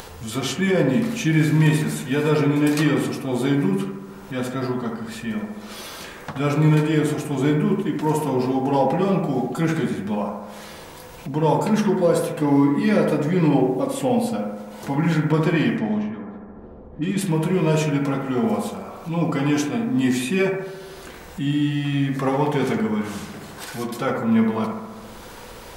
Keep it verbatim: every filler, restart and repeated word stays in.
Зашли они через месяц. Я даже не надеялся, что зайдут. Я скажу, как их сеял. Даже не надеялся, что зайдут. И просто уже убрал пленку. Крышка здесь была. Убрал крышку пластиковую и отодвинул от солнца. Поближе к батарее получилось. И смотрю, начали проклевываться. Ну, конечно, не все. И про вот это говорю. Вот так у меня была